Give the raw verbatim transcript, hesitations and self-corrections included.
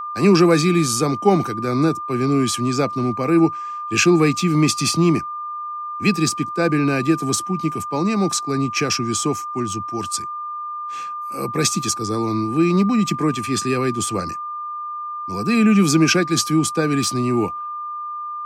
Они уже возились с замком, когда Нед, повинуясь внезапному порыву, решил войти вместе с ними. Вид респектабельно одетого спутника вполне мог склонить чашу весов в пользу порции. «Простите», — сказал он, — «вы не будете против, если я войду с вами?» Молодые люди в замешательстве уставились на него.